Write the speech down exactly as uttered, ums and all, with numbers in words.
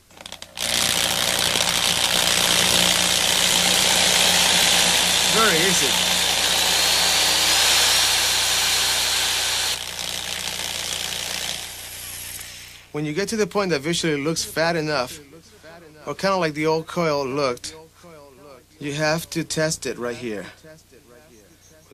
Very easy. When you get to the point that visually looks fat enough, or kind of like the old coil looked, you have to test it right here.